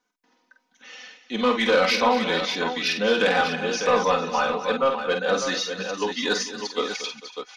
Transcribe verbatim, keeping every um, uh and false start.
Immer wieder erstaunlich, wie schnell der Herr Minister seine Meinung ändert, wenn er sich mit Lobbyisten trifft.